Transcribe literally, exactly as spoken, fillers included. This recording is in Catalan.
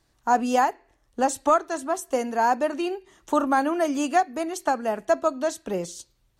Aviat, l'esport es va estendre a Aberdeen formant una lliga ben establerta poc després.